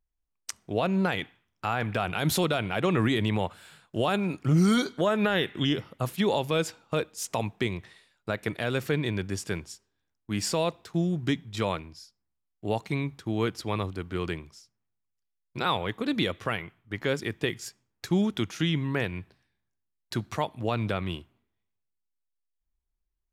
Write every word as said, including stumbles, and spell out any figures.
One night, I'm done. I'm so done. I don't want to read anymore. One one night, we a few of us heard stomping like an elephant in the distance. We saw two big Johns walking towards one of the buildings. Now, it couldn't be a prank because it takes two to three men to prop one dummy.